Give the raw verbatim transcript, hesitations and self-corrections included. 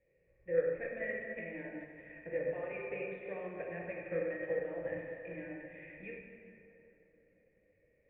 their equipment and their bodies being strong, but nothing for mental wellness. And you